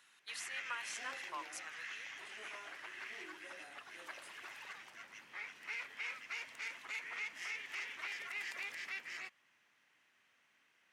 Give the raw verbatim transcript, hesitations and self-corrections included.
You've seen my snuff box, haven't you?